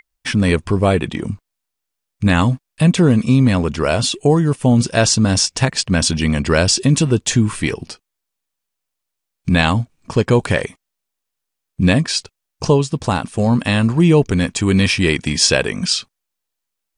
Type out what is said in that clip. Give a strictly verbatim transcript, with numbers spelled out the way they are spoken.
they have provided you. Now, enter an email address or your phone's S M S text messaging address into the To field. Now, click OK. Next, close the platform and reopen it to initiate these settings.